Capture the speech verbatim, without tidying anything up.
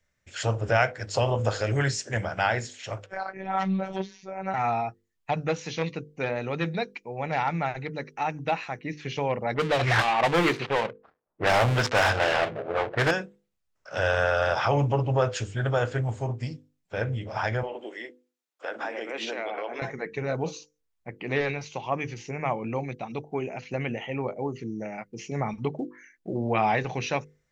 الفشار بتاعك اتصرف دخله لي السينما، انا عايز فشار. يعني يا عم بص انا هات بس شنطة الواد ابنك، وانا يا عم هجيب لك اجدع كيس فشار، هجيب لك عربية فشار. يا عم سهله يا عم، ولو كده آه حاول برضو بقى تشوف لنا بقى فيلم فور دي، فاهم؟ يبقى حاجه برضو ايه، فاهم؟ يا حاجه جديده باشا انا نجربها. كده كده بص، ليا ناس صحابي في السينما هقول لهم انت عندكم ايه الافلام اللي حلوه قوي في ال- في السينما عندكم، وعايز اخشها